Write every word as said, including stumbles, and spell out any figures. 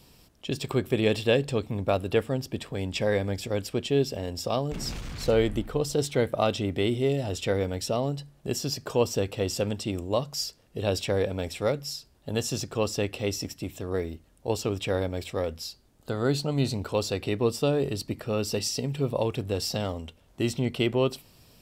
Just a quick video today talking about the difference between Cherry M X Red switches and silence. So the Corsair Strafe R G B here has Cherry M X Silent. This is a Corsair K seventy Luxe, it has Cherry M X Reds. And this is a Corsair K sixty-three, also with Cherry M X Reds. The reason I'm using Corsair keyboards though is because they seem to have altered their sound. These new keyboards